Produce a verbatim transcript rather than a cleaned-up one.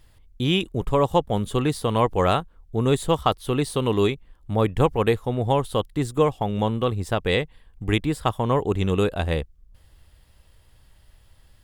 ই ওঠৰশ পঞ্চল্লিছ চনৰ পৰা ঊনৈছশ সাতচল্লিছ চনলৈ মধ্য প্ৰদেশসমূহৰ ছত্তীশগড় সংমণ্ডল হিচাপে ব্ৰিটিছ শাসনৰ অধীনলৈ আহে।